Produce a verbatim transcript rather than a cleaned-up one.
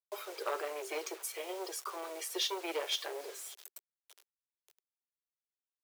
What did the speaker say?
und organisierte Zellen des kommunistischen Widerstandes.